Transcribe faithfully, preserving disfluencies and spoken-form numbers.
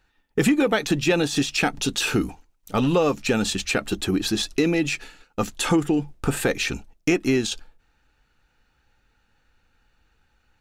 If you go back to Genesis chapter two, I love Genesis chapter two. It's this image of total perfection. It is